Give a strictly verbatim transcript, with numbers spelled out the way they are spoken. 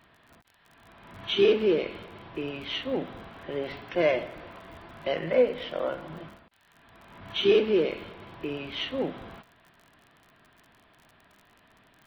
Κύριε Ιησού Χριστέ ελέησον με. Κύριε Ιησού